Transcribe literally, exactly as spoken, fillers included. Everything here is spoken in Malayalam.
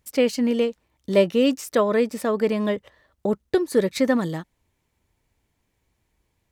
സ്റ്റേഷനിലെ ലഗേജ് സ്റ്റോറേജ് സൗകര്യങ്ങൾ ഒട്ടും സുരക്ഷിതമല്ല.